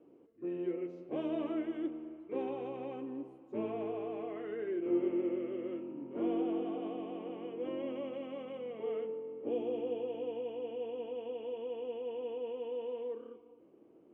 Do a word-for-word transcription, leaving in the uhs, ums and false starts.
Wir Stall pflanzt seinen Namen fort.